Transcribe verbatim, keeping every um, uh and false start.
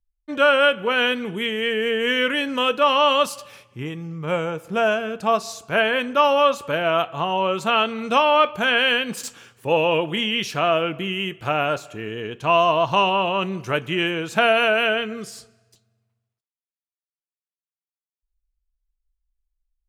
Dead when we're in the dust, in mirth let us spend our spare hours and our pence, for we shall be past it a hundred years hence.